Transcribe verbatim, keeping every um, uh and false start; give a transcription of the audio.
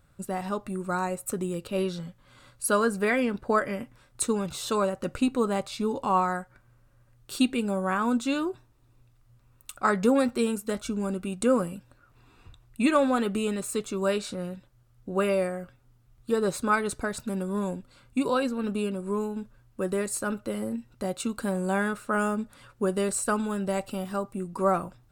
that help you rise to the occasion. So it's very important to ensure that the people that you are keeping around you are doing things that you want to be doing. You don't want to be in a situation where you're the smartest person in the room. You always want to be in a room where there's something that you can learn from, where there's someone that can help you grow.